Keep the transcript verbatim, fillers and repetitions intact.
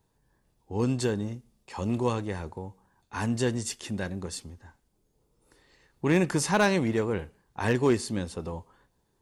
온전히 견고하게 하고 안전히 지킨다는 것입니다. 우리는 그 사랑의 위력을 알고 있으면서도